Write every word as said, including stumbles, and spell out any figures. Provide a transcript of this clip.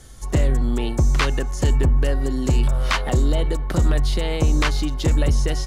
Staring me, pulled up to the Beverly. I let her put my chain on, she drip like Cecily.